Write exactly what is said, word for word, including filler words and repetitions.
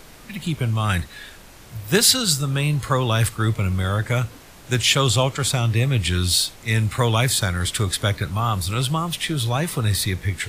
To keep in mind, this is the main pro-life group in America that shows ultrasound images in pro-life centers to expectant moms. And those moms choose life when they see a picture